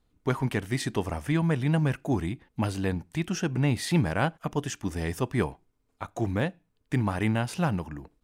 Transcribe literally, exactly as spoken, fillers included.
που έχουν κερδίσει το βραβείο Μελίνα Μερκούρι, μας λένε τι τους εμπνέει σήμερα από τη σπουδαία ηθοποιό. Ακούμε την Μαρίνα Ασλάνογλου.